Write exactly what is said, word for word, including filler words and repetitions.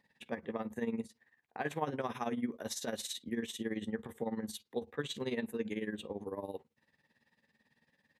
perspective on things. I just wanted to know how you assess your series and your performance, both personally and for the Gators overall.